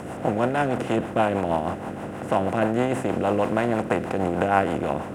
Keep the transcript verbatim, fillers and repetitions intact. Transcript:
ผมก็นั่งคิดไปหมอสองพันยี่สิบแล้วรถแม่งยังติดกันอยู่ได้อีกเหรอ